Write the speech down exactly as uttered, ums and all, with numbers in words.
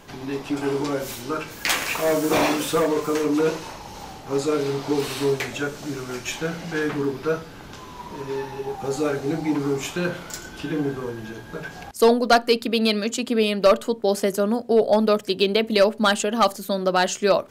Milletvekilleri ayrıldılar. Abi müsabakalarını pazar günü Kozlu'da oynayacak bir ölçüde. B grubu da e, pazar günü bir ölçüde Kilimli'de oynayacaklar. Zonguldak'ta iki bin yirmi üç iki bin yirmi dört futbol sezonu U on dört liginde playoff maçları hafta sonunda başlıyor.